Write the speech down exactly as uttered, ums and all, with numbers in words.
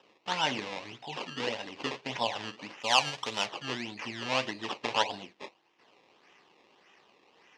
Par ailleurs, il considère les hespérornithiformes comme un synonyme chinois des hespérornithes.